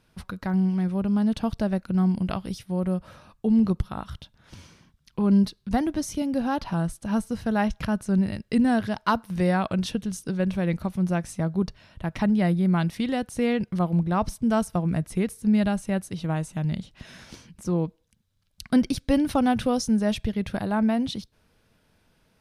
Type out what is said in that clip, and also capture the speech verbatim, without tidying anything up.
aufgegangen, mir wurde meine Tochter weggenommen und auch ich wurde umgebracht. Und wenn du bis hierhin gehört hast, hast du vielleicht gerade so eine innere Abwehr und schüttelst eventuell den Kopf und sagst, ja gut, da kann ja jemand viel erzählen. Warum glaubst du das? Warum erzählst du mir das jetzt? Ich weiß ja nicht. So. Und ich bin von Natur aus ein sehr spiritueller Mensch. Ich